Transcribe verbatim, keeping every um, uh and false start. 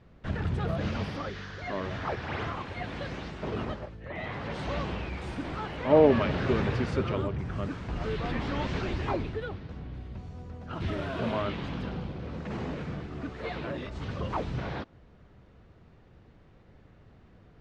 Oh my goodness, he's such a lucky cunt. Come on.